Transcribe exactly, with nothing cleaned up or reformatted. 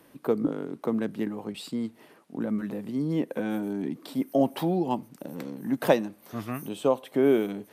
comme, euh, comme la Biélorussie ou la Moldavie, euh, qui entourent euh, l'Ukraine, mmh. de sorte que